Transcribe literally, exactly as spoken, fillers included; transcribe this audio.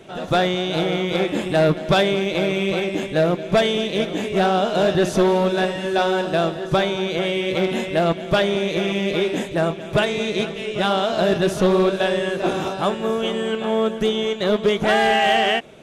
लब्बैक लब्बैक लब्बैक या रसूल अल्लाह लब्बैक लब्बैक लब्बैक या रसूल अल्लाह हम इल्म दीन भी है।